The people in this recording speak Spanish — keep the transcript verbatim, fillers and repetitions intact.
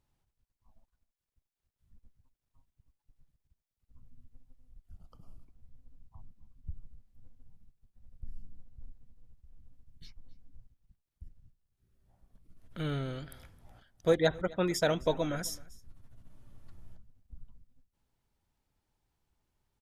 Mm, ¿podrías profundizar un poco más?